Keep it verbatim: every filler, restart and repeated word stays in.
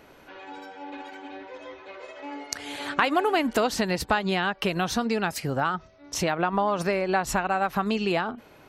Hay monumentos en España que no son de una ciudad. Si hablamos de la Sagrada Familia,